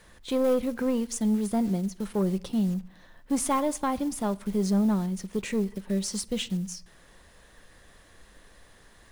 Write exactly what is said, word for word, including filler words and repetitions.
She laid her griefs and resentments before the king, who satisfied himself with his own eyes of the truth of her suspicions.